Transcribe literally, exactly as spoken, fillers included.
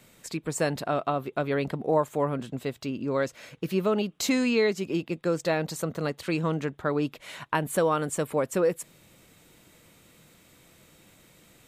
sixty percent of, of, of your income or four hundred fifty euros. If you've only two years, you, it goes down to something like three hundred per week and so on and so forth. So it's